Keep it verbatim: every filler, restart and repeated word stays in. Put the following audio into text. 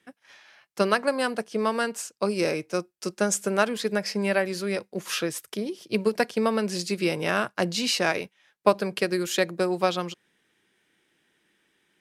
to nagle miałam taki moment, ojej, to, to ten scenariusz jednak się nie realizuje u wszystkich i był taki moment zdziwienia, a dzisiaj, po tym, kiedy już jakby uważam, że